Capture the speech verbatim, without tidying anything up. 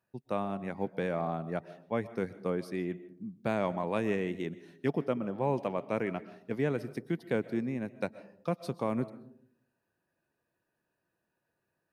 kultaan ja hopeaan ja vaihtoehtoisiin pääomalajeihin. Joku tämmöinen valtava tarina. Ja vielä sitten se kytkeytyy niin, että katsokaa nyt